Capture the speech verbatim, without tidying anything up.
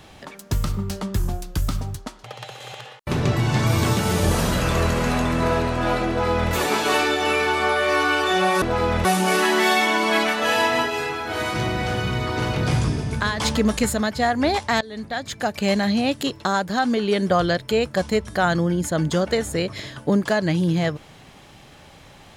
के मुख्य समाचार में एलन टच का कहना है कि आधा मिलियन डॉलर के कथित कानूनी समझौते से उनका नहीं है